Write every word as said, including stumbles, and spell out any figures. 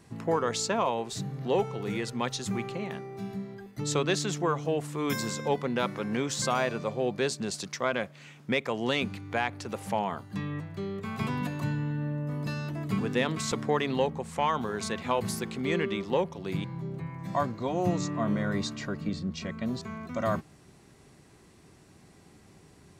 support ourselves locally as much as we can. So this is where Whole Foods has opened up a new side of the whole business to try to make a link back to the farm. With them supporting local farmers, it helps the community locally. Our goals are Mary's turkeys and chickens, but our